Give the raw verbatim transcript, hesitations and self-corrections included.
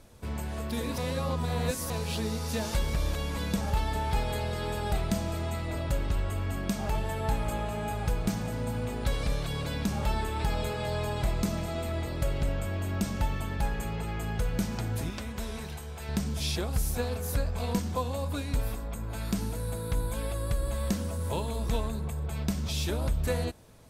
Ти моє все життя. Ти мир, що серце оповив, огонь, що те